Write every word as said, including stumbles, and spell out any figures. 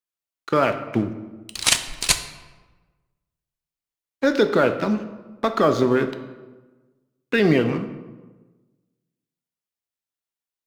карту. Эта карта показывает примерно